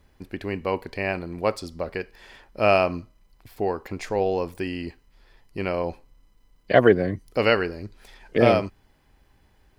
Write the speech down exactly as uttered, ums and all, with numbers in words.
between Bo-Katan and what's his bucket um, for control of the, you know, everything of everything. Yeah. Um,